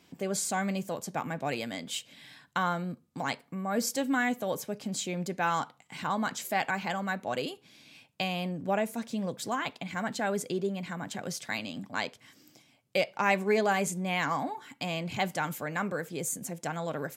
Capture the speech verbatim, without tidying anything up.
there were so many thoughts about my body image. Um, like most of my thoughts were consumed about how much fat I had on my body and what I fucking looked like and how much I was eating and how much I was training. Like it, I realize now, and have done for a number of years since I've done a lot of